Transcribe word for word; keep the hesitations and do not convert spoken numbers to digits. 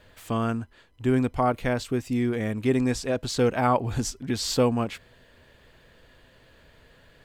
fun doing the podcast with you, and getting this episode out was just so much